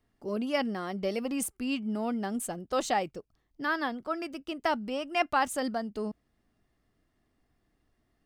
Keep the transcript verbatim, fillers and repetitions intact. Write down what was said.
ಕೊರಿಯರ್‌ನ delivery speed ನೋಡ್ ನಂಗ್ ಸಂತೋಷ ಆಯ್ತು. ನಾನ್ ಅನ್ಕೊಂಡಿದ್ಕಿಂತ ಬೇಗ್ನೇ ಪಾರ್ಸಲ್ ಬಂತು.